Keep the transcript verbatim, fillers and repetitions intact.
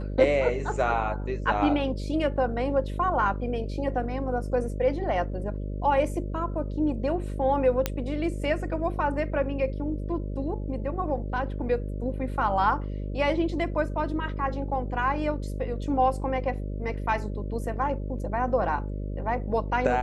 É, exato, A exato. pimentinha também, vou te falar, a pimentinha também é uma das coisas prediletas. Eu, ó, esse papo aqui me deu fome, eu vou te pedir licença que eu vou fazer pra mim aqui um tutu, me deu uma vontade de comer tutu, fui falar, e aí a gente depois pode marcar de encontrar e eu te, eu te mostro como é que, é, como é que faz o tutu, você vai, putz, você vai adorar, você vai botar em